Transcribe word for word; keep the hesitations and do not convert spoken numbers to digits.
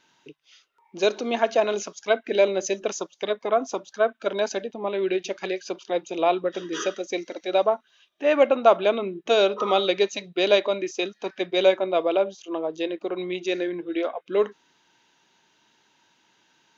जर तुम्ही हा चॅनल सबस्क्राईब केलेला नसेल तर सबस्क्राईब करा. सबस्क्राईब करण्यासाठी तुम्हाला व्हिडिओच्या खाली एक सबस्क्राईबचं लाल बटन दिसत असेल तर ते दाबा. ते बटन दाबल्यानंतर तुम्हाला लगेच एक बेल आयकॉन दिसेल तर ते बेल आयकॉन दाबायला विसरू नका, जेणेकरून मी जे नवीन व्हिडिओ अपलोड